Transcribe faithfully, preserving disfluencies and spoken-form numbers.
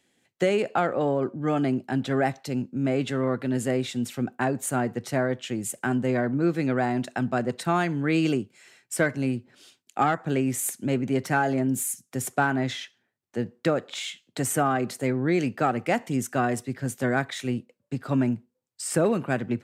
They are all running and directing major organisations from outside the territories, and they are moving around. And by the time really, certainly our police, maybe the Italians, the Spanish, the Dutch decide they really got to get these guys because they're actually becoming so incredibly